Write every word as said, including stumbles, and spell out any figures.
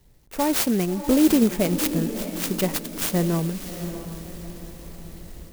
Try something bleeding, for instance, suggested Sir Norman.